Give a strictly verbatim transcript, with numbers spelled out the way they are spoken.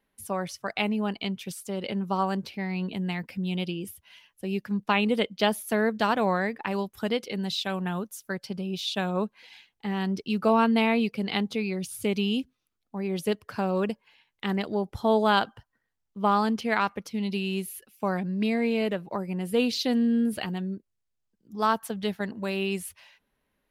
resource for anyone interested in volunteering in their communities. So you can find it at just serve dot org. I will put it in the show notes for today's show. And you go on there, you can enter your city or your zip code, and it will pull up volunteer opportunities for a myriad of organizations and a, lots of different ways